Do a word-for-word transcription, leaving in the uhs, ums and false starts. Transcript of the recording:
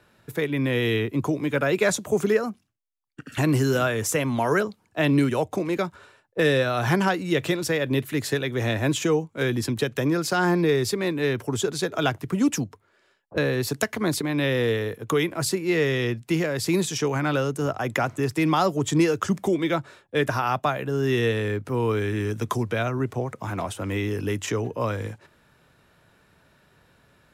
En, en komiker, der ikke er så profileret. Han hedder Sam Morrill, er en New York-komiker, og han har i erkendelse af, at Netflix heller ikke vil have hans show, ligesom Jack Daniels, så har han simpelthen produceret det selv og lagt det på YouTube. Så der kan man simpelthen gå ind og se det her seneste show, han har lavet, det hedder I Got This. Det er en meget rutineret klubkomiker, der har arbejdet på The Colbert Report, og han har også været med i Late Show, og